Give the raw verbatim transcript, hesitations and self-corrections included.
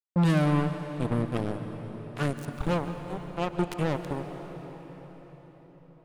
No, he won't go. I suppose I'll be careful.